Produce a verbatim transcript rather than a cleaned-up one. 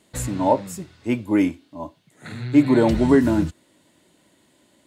Sinopse, Rei Gray. Ó. Rei Gray é um governante